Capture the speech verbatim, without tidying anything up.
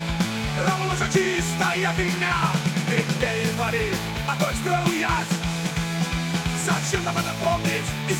Роллажа чистая вина, и перевори, а точь уясь. Зачем нам это помнить?